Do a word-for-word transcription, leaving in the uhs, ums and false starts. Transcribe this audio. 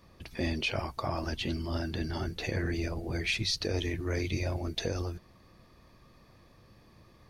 at Fanshawe College in London, Ontario, where she studied radio and television.